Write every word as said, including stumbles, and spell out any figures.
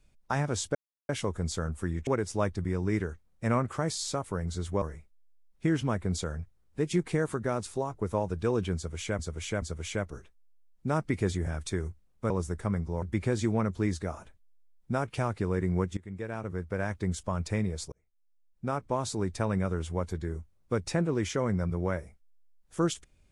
I have a special concern for you, what it's like to be a leader, and on Christ's sufferings as well. Here's my concern, that you care for God's flock with all the diligence of a shepherd of a shepherd of a shepherd. Not because you have to, but as the coming glory, because you want to please God. Not calculating what you can get out of it, but acting spontaneously. Not bossily telling others what to do, but tenderly showing them the way. First